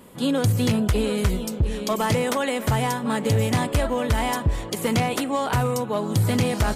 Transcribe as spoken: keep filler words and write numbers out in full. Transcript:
Kino stienge, obale hole fire, my dewe na kego liar. Listen there, evil arrow, but who send it back?